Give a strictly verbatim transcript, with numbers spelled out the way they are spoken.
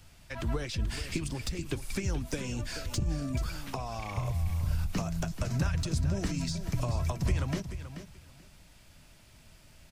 direction. He was going to take the film thing to uh, uh, uh, not just movies uh, of being a movie.